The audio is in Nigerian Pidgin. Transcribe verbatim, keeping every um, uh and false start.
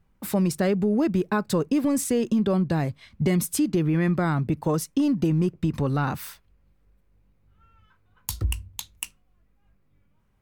for Mister Ibu wey be actor even say he don die, dem still dey remember am because he dey make people laugh.